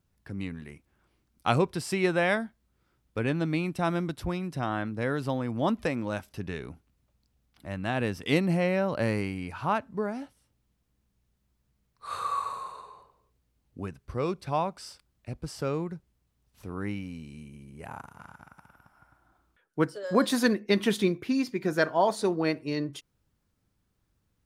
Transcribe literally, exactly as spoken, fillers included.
community. I hope to see you there, but in the meantime, in between time, there is only one thing left to do, and that is inhale a hot breath with Pro Talks episode three. Yeah. Which, which is an interesting piece because that also went into